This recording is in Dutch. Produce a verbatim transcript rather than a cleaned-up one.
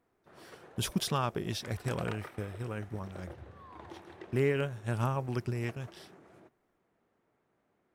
Dus goed slapen is echt heel erg, uh, heel erg belangrijk. Leren, herhaaldelijk leren.